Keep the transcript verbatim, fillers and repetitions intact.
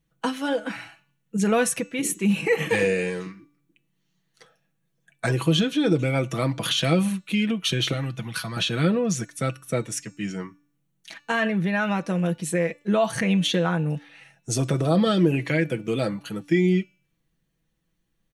אבל זה לא אסקפיסטי. אני חושב שלדבר על טראמפ עכשיו, כאילו, כשיש לנו את המלחמה שלנו, זה קצת קצת אסקפיזם. אה, אני מבינה מה אתה אומר, כי זה לא החיים שלנו. זאת הדרמה האמריקאית הגדולה. מבחינתי,